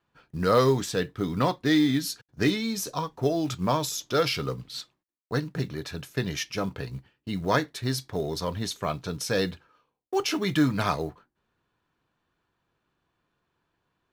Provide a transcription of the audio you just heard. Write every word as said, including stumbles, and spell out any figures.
"No," said Pooh, "not these. These are called nasturtiums." When Piglet had finished jumping, he wiped his paws on his front and said, "What shall we do now?"